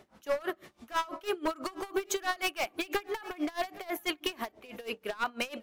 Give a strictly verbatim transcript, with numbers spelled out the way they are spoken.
चोर गांव के मुर्गों को भी चुरा ले गए। ये घटना भंडारा तहसील के हत्तीडोई ग्राम में